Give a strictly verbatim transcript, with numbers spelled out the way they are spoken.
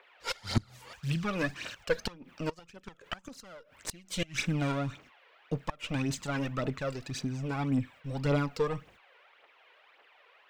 Výborné. Takto na začiatok, ako sa cítiš na opačnej strane barikády? Ty si známy moderátor.